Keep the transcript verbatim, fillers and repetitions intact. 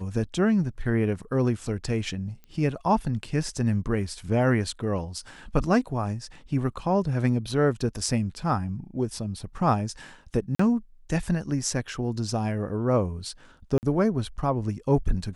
that during the period of early flirtation he had often kissed and embraced various girls, but likewise he recalled having observed at the same time, with some surprise, that no definitely sexual desire arose, though the way was probably open to